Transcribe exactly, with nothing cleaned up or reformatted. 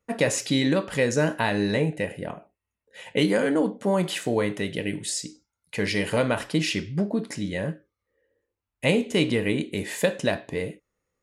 à ce qui est là présent à l'intérieur. Et il y a un autre point qu'il faut intégrer aussi, que j'ai remarqué chez beaucoup de clients. Intégrez et faites la paix